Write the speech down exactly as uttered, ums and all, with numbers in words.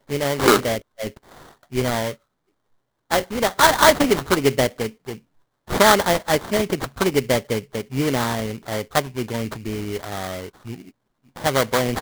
You know, that, that you know, I, you know, I, I think it's a pretty good bet that, that Sean, I, I think it's a pretty good bet that, that you and I are probably going to be, uh, have our brains